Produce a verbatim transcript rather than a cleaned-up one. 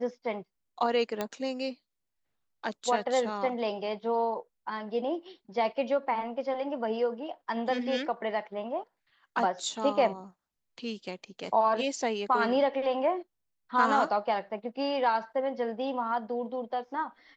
Resistant. और एक रख लेंगे। अच्छा वाटर अच्छा। रेजिस्टेंट लेंगे जो ये नहीं, जैकेट जो पहन के चलेंगे वही होगी, अंदर के हम्म। कपड़े रख लेंगे बस। अच्छा ठीक है। ठीक है ठीक है, और ये सही है, कोई पानी नहीं। रख लेंगे। हाँ खाना हाँ। बताओ क्या रखता है, क्योंकि रास्ते में जल्दी वहां दूर दूर तक ना